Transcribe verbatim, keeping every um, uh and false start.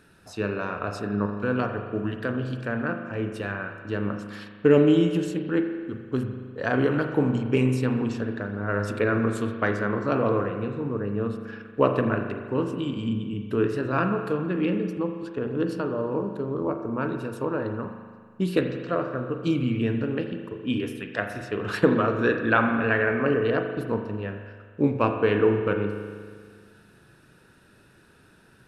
hacia, la, hacia el norte de la República Mexicana, hay ya, ya más. Pero a mí yo siempre, pues había una convivencia muy cercana, así que eran nuestros paisanos salvadoreños, hondureños, guatemaltecos, y, y, y tú decías, ah, no, ¿que dónde vienes? No, pues que vengo de El Salvador, que vengo de Guatemala, y decías, órale, ¿no? Y gente trabajando y viviendo en México. Y estoy casi seguro que más de la, la gran mayoría, pues no tenían un papel o un permiso